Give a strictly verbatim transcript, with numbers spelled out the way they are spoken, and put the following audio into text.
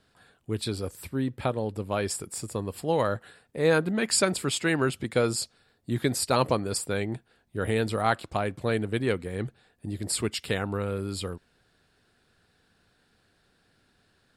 which is a three-pedal device that sits on the floor. And it makes sense for streamers because you can stomp on this thing. Your hands are occupied playing a video game, and you can switch cameras or...